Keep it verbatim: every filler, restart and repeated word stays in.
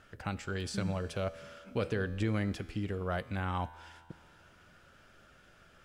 the country, similar to what they're doing to Peter right now.